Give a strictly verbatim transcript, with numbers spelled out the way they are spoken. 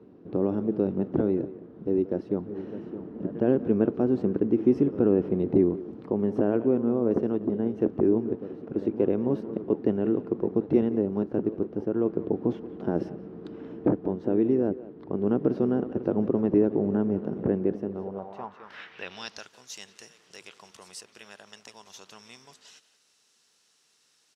en todos los ámbitos de nuestra vida. Dedicación. Dar el primer paso siempre es difícil, pero definitivo. Comenzar algo de nuevo a veces nos llena de incertidumbre, pero si queremos obtener lo que pocos tienen, debemos estar dispuestos a hacer lo que pocos hacen. Responsabilidad. Cuando una persona está comprometida con una meta, rendirse no es una opción. Debemos estar conscientes de que el compromiso es primeramente con nosotros mismos